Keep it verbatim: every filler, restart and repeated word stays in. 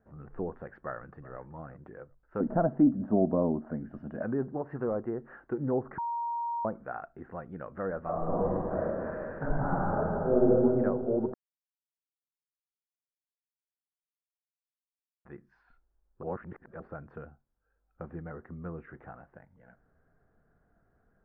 from the thought experiment in your own mind, yeah. So it kind of feeds into all those things, doesn't it? And then what's the other idea? That North Korea like that is like, you know, very advanced. All, you know, all the it's Washington center of the American military kind of thing, you know.